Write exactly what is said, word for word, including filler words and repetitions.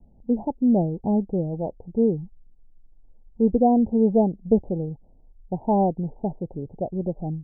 We had no idea what to do. We began to resent bitterly the hard necessity to get rid of him.